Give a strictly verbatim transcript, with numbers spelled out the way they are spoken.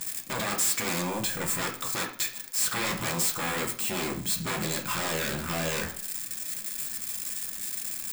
If it streamed, or if it clicked score upon score of cubes, building it higher and higher.